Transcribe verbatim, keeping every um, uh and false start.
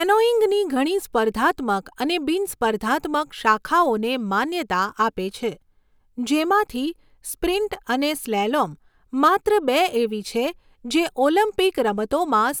કેનોઇંગની ઘણી સ્પર્ધાત્મક અને બિન સ્પર્ધાત્મક શાખાઓને માન્યતા આપે છે, જેમાંથી સ્પ્રિન્ટ અને સ્લેલોમ માત્ર બે એવી છે જે ઓલિમ્પિક રમતોમાં